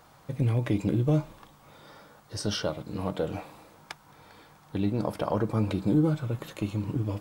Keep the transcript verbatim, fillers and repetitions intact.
Genau gegenüber ist das Sheraton Hotel. Wir liegen auf der Autobahn gegenüber, direkt gegenüber